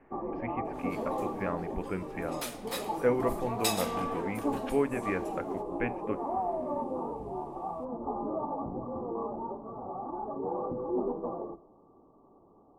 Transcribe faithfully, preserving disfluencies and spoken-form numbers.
psychický a sociálny potenciál. Eurofondov na túto výzvu pôjde viac ako päťsto